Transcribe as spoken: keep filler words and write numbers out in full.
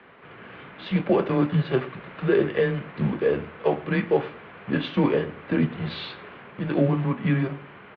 Singapore authorities have declared an end to an outbreak of gastro-enteritis in the Owen Road area.